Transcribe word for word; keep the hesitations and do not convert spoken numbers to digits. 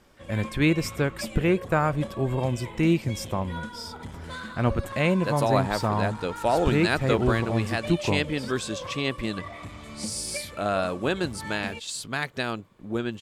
In het tweede stuk spreekt David over onze tegenstanders. En op het einde van zijn psalm spreekt hij over onze toekomst. Uh, women's match, SmackDown Women's